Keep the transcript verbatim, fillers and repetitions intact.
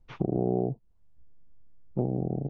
faut, faut,